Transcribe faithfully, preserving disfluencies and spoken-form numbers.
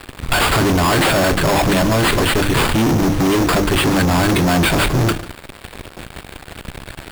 Als Kardinal feierte er auch mehrmals Eucharistie mit neokatechumenalen Gemeinschaften.